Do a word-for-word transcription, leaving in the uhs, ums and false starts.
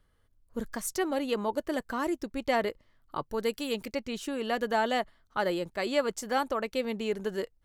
ஒரு கஸ்டமர் என் முகத்துல காறி துப்பிட்டாரு, அப்போதைக்கு என்கிட்ட டிஷ்யூ இல்லாததால அத என் கைய வச்சு தான் தொடைக்க வேண்டியிருந்தது.